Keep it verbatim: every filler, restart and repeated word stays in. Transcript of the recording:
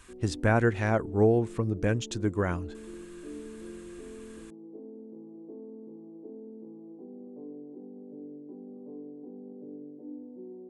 His battered hat rolled from the bench to the ground.